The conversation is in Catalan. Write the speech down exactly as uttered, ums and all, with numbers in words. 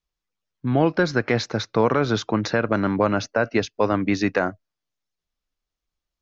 Moltes d'aquestes torres es conserven en bon estat i es poden visitar.